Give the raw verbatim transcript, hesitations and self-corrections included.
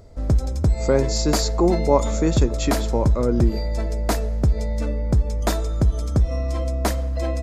Francisco bought fish and chips for Early.